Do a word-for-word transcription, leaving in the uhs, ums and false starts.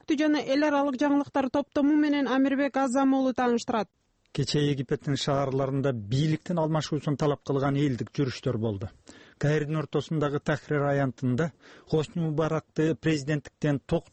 жана эл аралык жаңылыктар топтому менен Амирбек Азам уулу тааныштырат. Кече Египеттин шаарларында бийликтин алмашуусун талап кылган элдик жүрүштөр болду. Каирдин ортосундагы Тахрир аянтында Хосни Мубаракты президенттиктен